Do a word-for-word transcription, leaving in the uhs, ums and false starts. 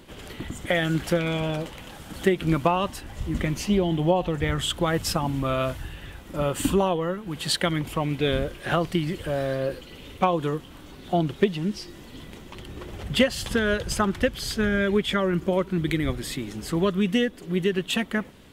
and uh, taking a bath. You can see on the water there's quite some uh, uh, flour which is coming from the healthy uh, powder on the pigeons. Just uh, some tips uh, which are important at the beginning of the season. So what we did, we did a checkup